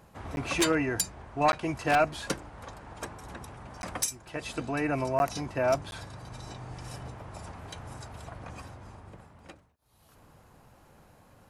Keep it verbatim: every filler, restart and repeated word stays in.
Make sure your locking tabs, you catch the blade on the locking tabs.